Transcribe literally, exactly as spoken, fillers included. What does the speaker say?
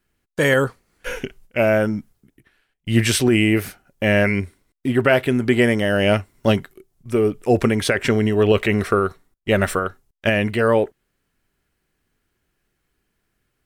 Fair. And you just leave, and you're back in the beginning area, like the opening section when you were looking for Yennefer. And Geralt